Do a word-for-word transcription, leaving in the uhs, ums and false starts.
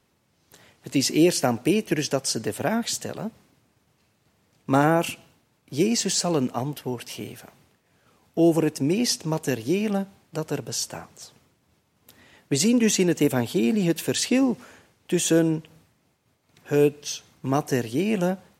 Het is eerst aan Petrus dat ze de vraag stellen, maar Jezus zal een antwoord geven over het meest materiële dat er bestaat. We zien dus in het evangelie het verschil tussen het materiële